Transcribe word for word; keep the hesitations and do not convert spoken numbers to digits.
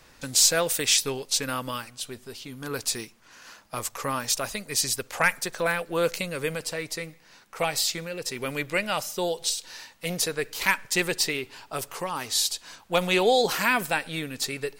and selfish thoughts in our minds with the humility of Christ. I think this is the practical outworking of imitating Christ's humility. When we bring our thoughts into the captivity of Christ, when we all have that unity, that